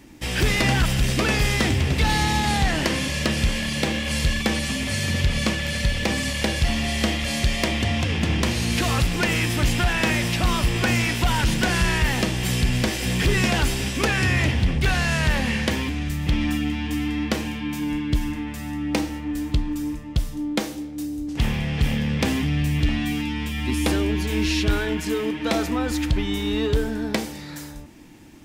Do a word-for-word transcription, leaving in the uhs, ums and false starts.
Scheint so, dass man's spürt.